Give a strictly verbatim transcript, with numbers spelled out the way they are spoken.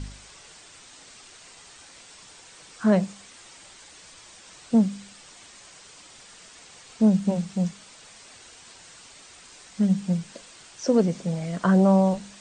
はい。うん。うん、うん、うん。うん、うん。そうですね。あの、